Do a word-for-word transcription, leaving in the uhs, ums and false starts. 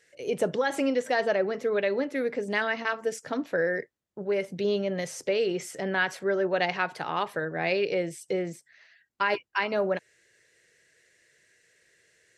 it's a blessing in disguise that I went through what I went through, because now I have this comfort with being in this space. And that's really what I have to offer, right? Is, is I, I know when